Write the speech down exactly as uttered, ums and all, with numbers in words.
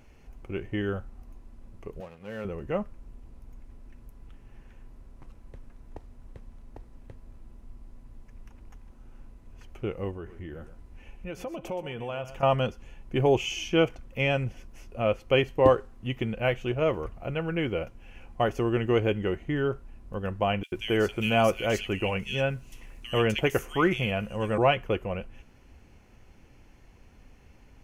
Put it here, put one in there, there we go. Let's put it over here. You know, someone told me in the last comments, if you hold shift and uh, space bar, you can actually hover. I never knew that. All right, so we're gonna go ahead and go here. We're gonna bind it there, so now it's actually going in. And we're gonna take a free hand and we're gonna right click on it.